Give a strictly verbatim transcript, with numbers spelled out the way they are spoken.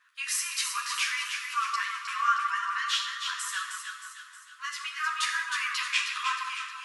You see to what the train you thought I had gone by the mention of myself. Let me now turn my attention upon you.